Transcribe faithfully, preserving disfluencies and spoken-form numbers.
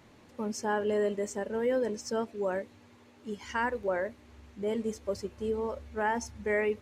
Responsable del desarrollo del software y hardware del dispositivo Raspberry Pi.